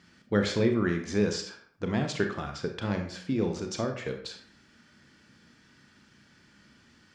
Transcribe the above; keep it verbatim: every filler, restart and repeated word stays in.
Where slavery exists, the master class at times feels its hardships.